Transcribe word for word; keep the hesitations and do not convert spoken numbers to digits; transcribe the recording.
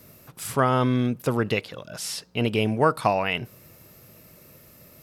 from the ridiculous in a game we're calling